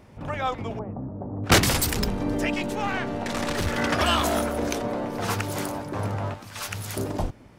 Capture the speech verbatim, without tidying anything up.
Bring home the win. Taking fire!